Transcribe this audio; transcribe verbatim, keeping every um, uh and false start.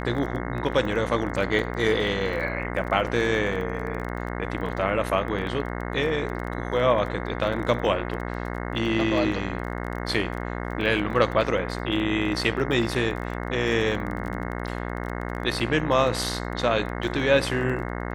tengo un compañero de facultad que, eh, que aparte de, de tipo estar en la facu y eso, eh, juega básquet, está en Campo Alto. Y Campo Alto. Sí, el número cuatro es. Y siempre me dice, eh, decime más, o sea, yo te voy a decir